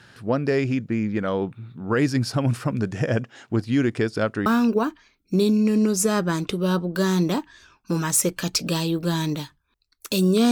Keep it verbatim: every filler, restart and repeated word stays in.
One day he'd be, you know, raising someone from the dead with Eutychus after he... Wangwa n'ennono z'abantu ba Buganda mu masekkati ga Uganda.